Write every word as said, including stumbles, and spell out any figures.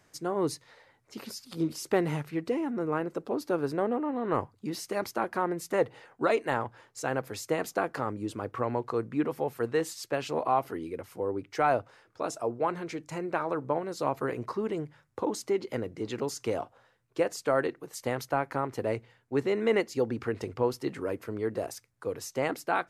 knows you can, you can spend half your day on the line at the post office. No, no, no, no, no. Use Stamps dot com instead. Right now, sign up for Stamps dot com. Use my promo code BEAUTIFUL for this special offer. You get a four-week trial, plus a one hundred ten dollars bonus offer, including postage and a digital scale. Get started with Stamps dot com today. Within minutes, you'll be printing postage right from your desk. Go to Stamps dot